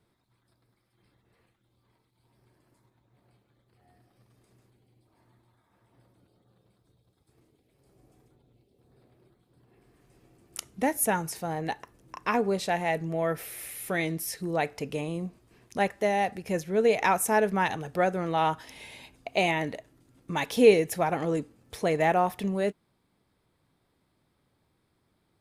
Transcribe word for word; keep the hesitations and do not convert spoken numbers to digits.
That sounds fun. I wish I had more friends who like to game like that because really outside of my my brother-in-law and my kids who I don't really play that often with,